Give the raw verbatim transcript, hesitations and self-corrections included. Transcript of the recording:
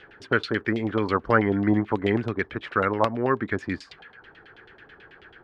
especially if the Angels are playing in meaningful games, he'll get pitched around a lot more because he's